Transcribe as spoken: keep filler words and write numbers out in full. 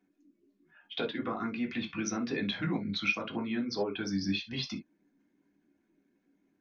Statt über angeblich brisante Enthüllungen zu schwadronieren, sollte sie sich wichtig